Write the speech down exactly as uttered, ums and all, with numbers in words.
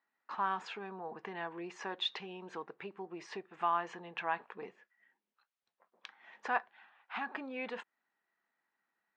classroom or within our research teams or the people we supervise and interact with. So how can you define